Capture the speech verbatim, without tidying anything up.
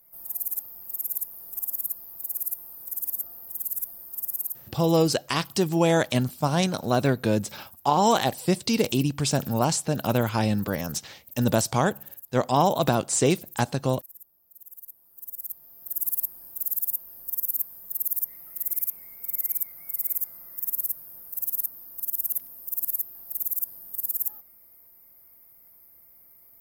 Polos, activewear, and fine leather goods, all at fifty to eighty percent less than other high-end brands. And the best part? They're all about safe, ethical...